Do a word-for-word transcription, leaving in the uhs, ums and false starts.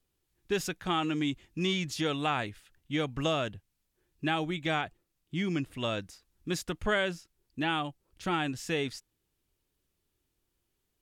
This economy needs your life, your blood. Now we got human floods. Mister Prez now trying to save